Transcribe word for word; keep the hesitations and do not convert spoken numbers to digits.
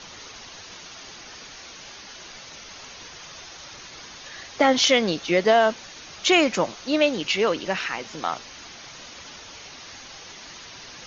但是你觉得这种，因为你只有一个孩子嘛，